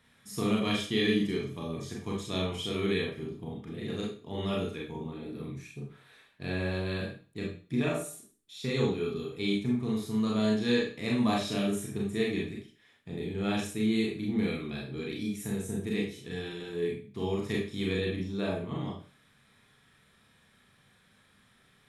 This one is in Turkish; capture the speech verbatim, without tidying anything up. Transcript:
Sonra başka yere gidiyordu falan. İşte koçlar moçlar öyle yapıyordu komple. Ya da onlar da direkt online'a dönmüştü. Ee, Ya biraz şey oluyordu. Eğitim konusunda bence en başlarda sıkıntıya girdik. Hani üniversiteyi bilmiyorum ben. Böyle ilk senesine direkt e, doğru tepkiyi verebildiler mi ama